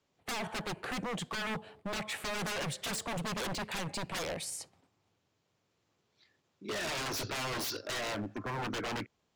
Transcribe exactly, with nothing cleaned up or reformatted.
felt that they couldn't go much further. It was just going to be the inter-county players. Yeah, I suppose um, the government are going to